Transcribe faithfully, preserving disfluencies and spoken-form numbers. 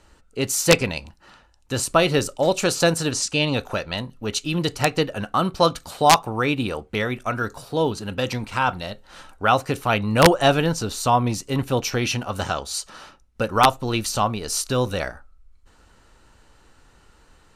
It's sickening. Despite his ultra-sensitive scanning equipment, which even detected an unplugged clock radio buried under clothes in a bedroom cabinet, Ralph could find no evidence of Sommy's infiltration of the house. But Ralph believes Sommy is still there.